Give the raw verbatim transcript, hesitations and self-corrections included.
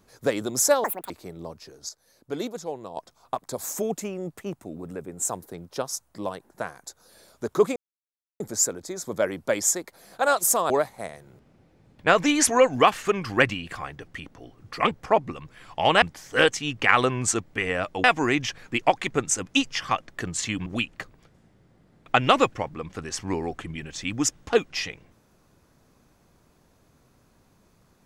They themselves would take in lodgers. Believe it or not, up to fourteen people would live in something just like that. The cooking facilities were very basic, and outside were a hen. Now these were a rough and ready kind of people. Drunk problem. On average, thirty gallons of beer. On average, the occupants of each hut consumed a week. Another problem for this rural community was poaching.